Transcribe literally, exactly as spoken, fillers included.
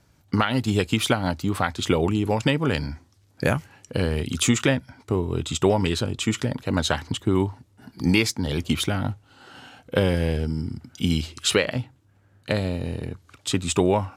Mange af de her giftslanger, de er jo faktisk lovlige i vores nabolande. Ja. Øh, I Tyskland, på de store messer i Tyskland, kan man sagtens købe næsten alle giftslanger. Øh, I Sverige, øh, til de store